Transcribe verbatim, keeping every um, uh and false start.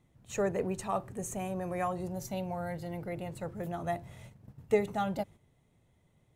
sure that we talk the same and we're all using the same words and ingredients are approved and all that. There's not a